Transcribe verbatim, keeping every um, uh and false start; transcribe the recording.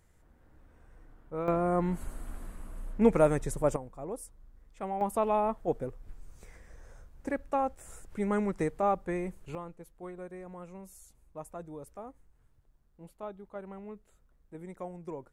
Um, nu prea aveam ce să faci la un Kalos și am avansat la Opel. Treptat, prin mai multe etape, jante, spoilere, am ajuns la stadiul ăsta. Un stadiu care mai mult devine ca un drog.